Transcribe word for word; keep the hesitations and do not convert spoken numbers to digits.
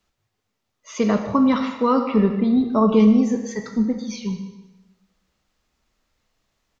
C'est la première fois que le pays organise cette compétition.